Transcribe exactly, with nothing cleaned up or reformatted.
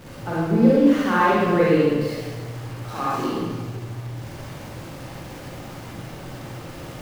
a really high-grade coffee.